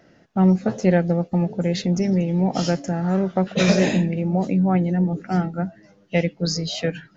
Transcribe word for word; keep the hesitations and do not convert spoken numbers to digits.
bamufatiraga bakamukoresha indi mirimo agataha ari uko akoze imirimo ihwanye n'amafaranga yari kuzishyura